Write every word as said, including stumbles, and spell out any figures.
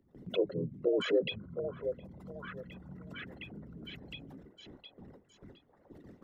Talking bullshit, bullshit, bullshit, bullshit, bullshit, bullshit.